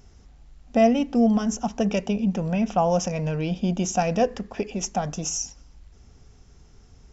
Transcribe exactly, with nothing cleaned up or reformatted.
barely two months after getting into Mayflower Secondary he decided to quit his studies